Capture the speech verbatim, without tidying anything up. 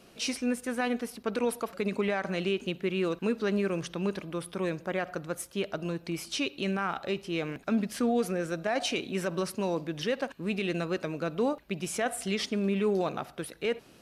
Численности занятости подростков в каникулярный летний период мы планируем, что мы трудоустроим порядка двадцати одной тысячи, и на эти амбициозные задачи из областного бюджета выделено в этом году пятьдесят с лишним миллионов. То есть это